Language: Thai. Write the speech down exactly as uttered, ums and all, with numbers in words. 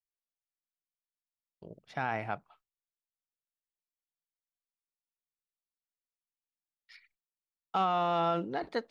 โอ้ใช่ครับเอ่อน่าจะ